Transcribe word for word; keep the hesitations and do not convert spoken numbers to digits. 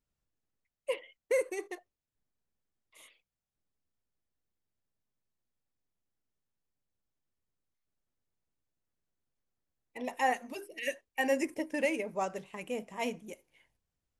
لا بص، انا ديكتاتورية في بعض الحاجات عادي يعني.